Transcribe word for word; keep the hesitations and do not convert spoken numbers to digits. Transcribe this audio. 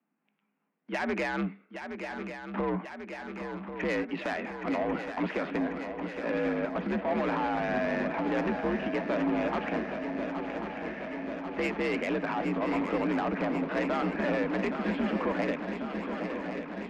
Jeg vil gerne, jeg vil gerne, gerne på, jeg vil gerne på ferie i Sverige og Norge, og måske også Finland. Øh, og til det formål har, har vi lavet lidt udkig efter en autocamp. Det, det er ikke alle, der har en drøm om at køre rundt i en autocamp med tre børn, øh, men det, det synes jeg kunne rigtig.